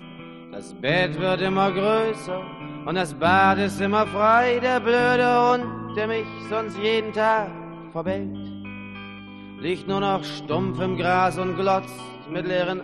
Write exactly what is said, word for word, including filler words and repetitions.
Das Bett wird immer größer und das Bad ist immer frei. Der blöde Hund, der mich sonst jeden Tag verbellt, liegt nur noch stumpf im Gras und glotzt mit leeren